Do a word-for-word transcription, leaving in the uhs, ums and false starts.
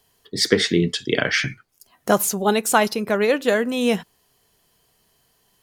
especially into the ocean. That's one exciting career journey.